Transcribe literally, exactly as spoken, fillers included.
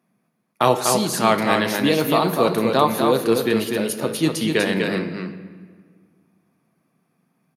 Auch Sie tragen eine schwere Verantwortung dafür, dass wir nicht als Papiertiger enden.